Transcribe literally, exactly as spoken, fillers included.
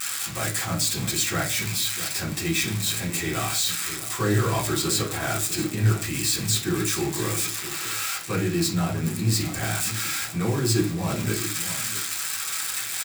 by constant distractions, temptations, and chaos. Prayer offers us a path to inner peace and spiritual growth. But it is not an easy path, nor is it one that